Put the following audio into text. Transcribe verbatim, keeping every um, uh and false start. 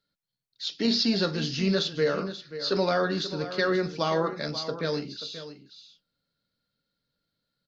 Species of this genus bear similarities to the carrion flower and Stapelies.